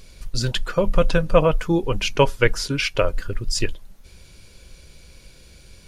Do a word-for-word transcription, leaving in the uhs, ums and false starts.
sind Körpertemperatur und Stoffwechsel stark reduziert.